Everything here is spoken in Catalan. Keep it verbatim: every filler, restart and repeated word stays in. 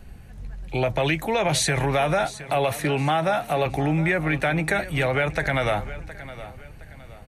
La pel·lícula va ser rodada a la filmada a la Colúmbia Britànica i Alberta, Canadà.